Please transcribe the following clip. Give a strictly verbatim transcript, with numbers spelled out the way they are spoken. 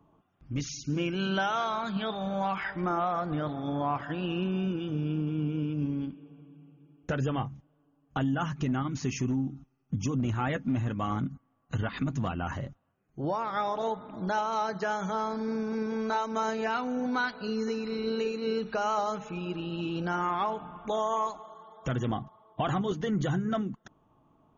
বিসমিল্লাহির রহমানির রहीम। तर्जमा, अल्लाह के नाम से शुरू जो निहायत मेहरबान रहमत वाला है। वअरदना जहन्नम यौमइज़िल लिलकाफिरीन अत्ता। तर्जमा, और हम उस दिन जहन्नम